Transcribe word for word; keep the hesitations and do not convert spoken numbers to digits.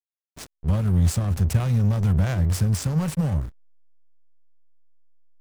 buttery soft Italian leather bags, and so much more.